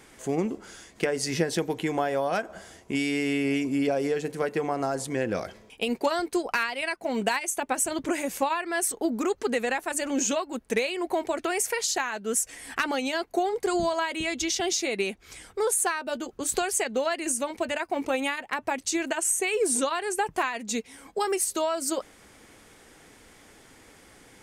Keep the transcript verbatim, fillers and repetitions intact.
fundo, que a exigência é um pouquinho maior e, e aí a gente vai ter uma análise melhor. Enquanto a Arena Condá está passando por reformas, o grupo deverá fazer um jogo-treino com portões fechados, amanhã contra o Olaria de Xanxerê. No sábado, os torcedores vão poder acompanhar a partir das seis horas da tarde o amistoso